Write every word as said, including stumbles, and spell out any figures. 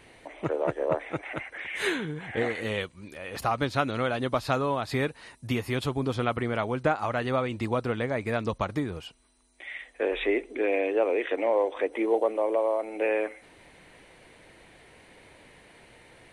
Se va, se va. eh, eh, estaba pensando, ¿no? El año pasado, Asier, dieciocho puntos en la primera vuelta, ahora lleva veinticuatro en Lega y quedan dos partidos. Eh, sí, eh, ya lo dije, ¿no? Objetivo cuando hablaban de...